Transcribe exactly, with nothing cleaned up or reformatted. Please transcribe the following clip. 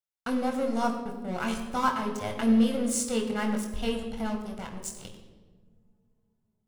I never loved before. I thought I did. I made a mistake, and I must pay the penalty of that mistake.